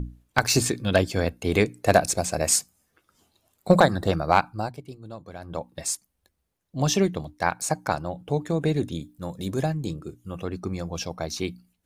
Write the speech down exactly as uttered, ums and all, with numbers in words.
アクシスの代表をやっている多田翼です。今回のテーマはマーケティングのブランドです。面白いと思ったサッカーの東京ヴェルディのリブランディングの取り組みをご紹介し、